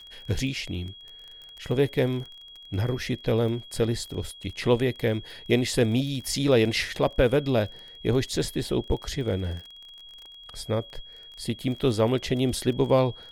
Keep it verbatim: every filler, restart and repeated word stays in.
hříšným, člověkem narušitelem celistvosti, člověkem, jenž se míjí cíle, jenž šlape vedle, jehož cesty jsou pokřivené. Snad si tímto zamlčením sliboval